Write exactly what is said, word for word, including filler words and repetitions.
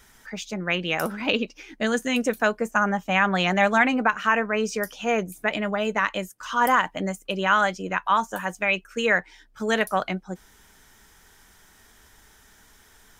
Christian radio, right? They're listening to Focus on the Family, and they're learning about how to raise your kids, but in a way that is caught up in this ideology that also has very clear political implications.